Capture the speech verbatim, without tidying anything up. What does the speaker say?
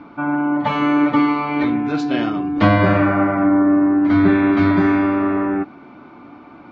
Bring this down.